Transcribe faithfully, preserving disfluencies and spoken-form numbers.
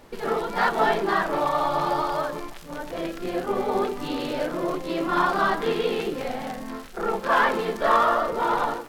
Трудовой народ, вот эти руки, руки молодые, руками золотые.